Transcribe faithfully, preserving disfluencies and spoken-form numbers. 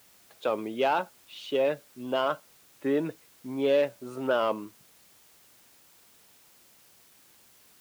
Ja się na tym nie znam.